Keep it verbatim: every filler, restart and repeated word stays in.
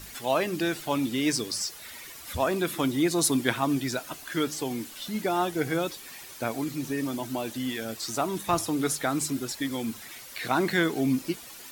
Freunde von Jesus. Freunde von Jesus und wir haben diese Abkürzung K I G A gehört. Da unten sehen wir nochmal die äh, Zusammenfassung des Ganzen. Das ging um Kranke, um